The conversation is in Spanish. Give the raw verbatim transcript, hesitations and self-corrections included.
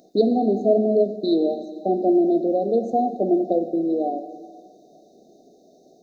tienden a ser muy activas, tanto en la naturaleza como en cautividad.